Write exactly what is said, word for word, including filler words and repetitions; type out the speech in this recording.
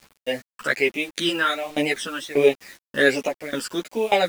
takiej piłki, no ale one nie przynosiły, że tak powiem, skutku, ale